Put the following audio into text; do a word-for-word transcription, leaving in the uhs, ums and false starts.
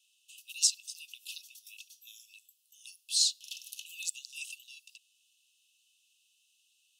It isn't claimed or copyrighted owned loops known as the Latham loop.